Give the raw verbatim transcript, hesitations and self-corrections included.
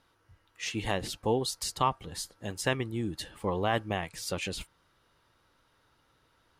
She has posed topless and semi-nude for lad mags such as